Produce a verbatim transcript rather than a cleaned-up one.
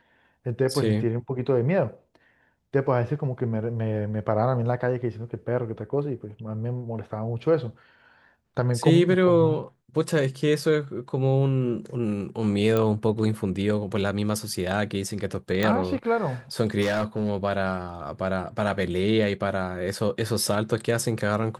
Entonces, pues sí Sí, tiene un poquito de miedo. Entonces, pues a veces como que me, me, me paraban a mí en la calle que diciendo que perro, que tal cosa, y pues a mí me molestaba mucho eso. También sí, con, con... pero pucha, es que eso es como un, un, un miedo un poco infundido por la misma sociedad que dicen que estos Ah, sí, perros claro. son criados como para, para, para pelea y para eso, esos saltos que hacen que agarran